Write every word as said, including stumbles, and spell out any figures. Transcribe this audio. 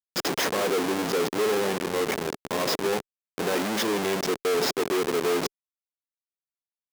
to try to lose as little range of motion as possible, and that usually means that they'll still be able to raise